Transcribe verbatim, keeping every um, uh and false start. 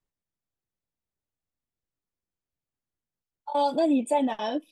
哦，那你在南